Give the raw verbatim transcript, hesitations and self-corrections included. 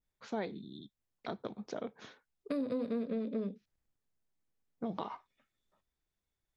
臭いなって思っちゃううんうんうんうんうん。のが